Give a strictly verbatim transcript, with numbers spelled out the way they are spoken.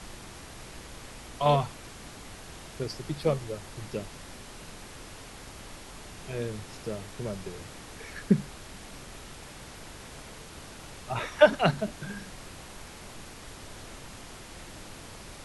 아, 그래서 비추합니다. 진짜. 예, 진짜 그러면 안 돼요. 아.